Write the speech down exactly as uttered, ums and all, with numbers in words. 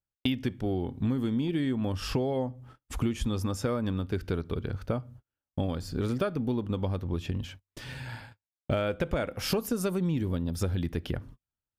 І, типу, ми вимірюємо, що включено з населенням на тих територіях, так? Ось, результати були б набагато плачевніші. Е, тепер, що це за вимірювання взагалі таке?